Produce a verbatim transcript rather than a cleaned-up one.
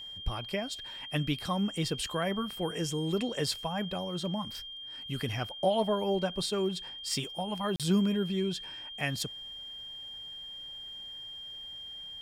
podcast and become a subscriber for as little as five dollars a month. You can have all of our old episodes, see all of our Zoom interviews, and support